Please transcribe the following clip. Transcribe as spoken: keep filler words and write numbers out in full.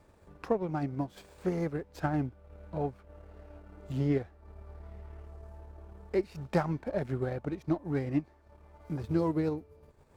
probably my most favourite time of year. It's damp everywhere, but it's not raining, and there's no real